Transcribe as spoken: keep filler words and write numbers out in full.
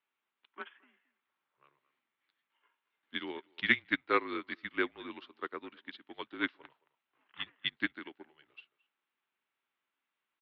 Pues sí. Claro. Pero quiere intentar decirle a uno de los atracadores que se ponga al teléfono. Inténtelo por lo menos.